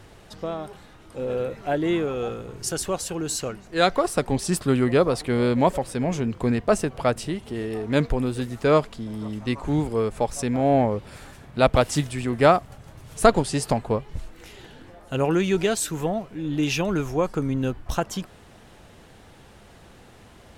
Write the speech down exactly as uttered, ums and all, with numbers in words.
Pas euh, aller euh, s'asseoir sur le sol. Et à quoi ça consiste le yoga ? Parce que moi forcément je ne connais pas cette pratique et même pour nos auditeurs qui découvrent forcément euh, la pratique du yoga, ça consiste en quoi ? Alors le yoga souvent les gens le voient comme une pratique